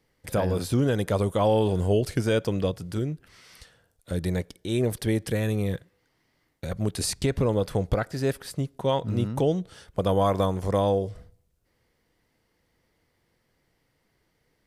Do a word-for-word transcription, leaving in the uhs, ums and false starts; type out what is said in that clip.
alles doen. En ik had ook alles on hold gezet om dat te doen. Uh, ik denk dat ik één of twee trainingen heb moeten skippen, omdat het gewoon praktisch even niet kon. Mm-hmm. Niet kon. Maar dat waren dan vooral...